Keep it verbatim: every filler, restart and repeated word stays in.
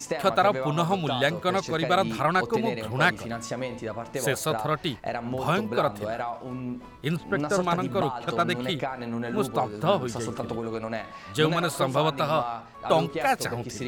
ଦକ୍ଷତାର ପୁନଃ ମୂଲ୍ୟାଙ୍କନ କରିବାର ଧାରଣାକୁ ମୁଁ ଘୃଣା କରେ। ଶେଷ ଥରଟି ଭୟଙ୍କର ଥିଲା। ଇନ୍ସପେକ୍ଟରମାନଙ୍କ ରୁକ୍ଷତା ଦେଖି ମୁଁ ସ୍ତବ୍ଧ ହୋଇଯାଇଥିଲି, ଯେଉଁମାନେ ସମ୍ଭବତଃ ଟଙ୍କା ଚାହୁଁଥିଲେ।